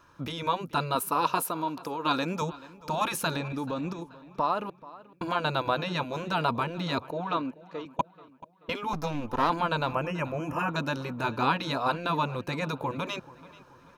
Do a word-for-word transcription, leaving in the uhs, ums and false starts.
ಭೀಮಂ ತನ್ನ ಸಾಹಸಮಂ ತೋಡಲೆಂದು ತೋರಿಸಲೆಂದು ಬಂದು ಪಾರ್ವ ಬ್ರಾಹ್ಮಣನ ಮನೆಯ ಮುಂದಣ ಬಂಡಿಯ ಕೂಳಂ ಕೈ ನಿಲ್ಲುವುದುಂ ಬ್ರಾಹ್ಮಣನ ಮನೆಯ ಮುಂಭಾಗದಲ್ಲಿದ್ದ ಗಾಡಿಯ ಅನ್ನವನ್ನು ತೆಗೆದುಕೊಂಡು ನಿಂತು